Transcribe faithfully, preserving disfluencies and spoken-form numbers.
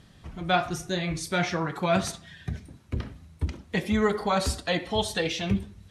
about this thing, special request. If you request a pull station